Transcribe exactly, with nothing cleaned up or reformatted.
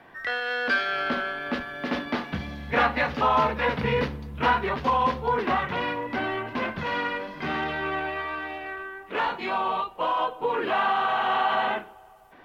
Gracias por decir Radio Popular. Radio Popular.